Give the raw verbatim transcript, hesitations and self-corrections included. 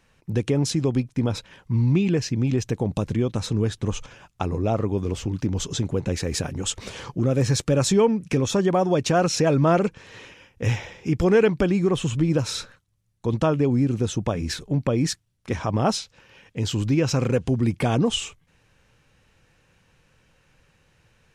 de que han sido víctimas miles y miles de compatriotas nuestros a lo largo de los últimos cincuenta y seis años. Una desesperación que los ha llevado a echarse al mar eh, y poner en peligro sus vidas con tal de huir de su país, un país que jamás, en sus días republicanos,